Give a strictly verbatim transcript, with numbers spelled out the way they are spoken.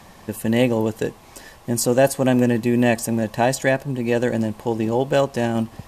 to finagle with it. And so that's what I'm going to do next. I'm going to tie strap them together and then pull the old belt down